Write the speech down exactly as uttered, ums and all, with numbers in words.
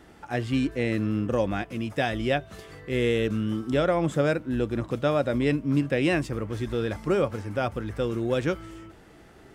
allí en Roma, en Italia. Eh, y ahora vamos a ver lo que nos contaba también Mirta Guianci a propósito de las pruebas presentadas por el Estado uruguayo